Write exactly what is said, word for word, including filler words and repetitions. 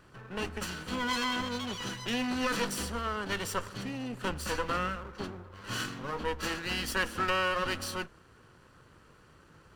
Mais que dites-vous? Il n'y a personne, elle est sortie comme c'est dommage. Oh, mettez-lui ses fleurs avec ce...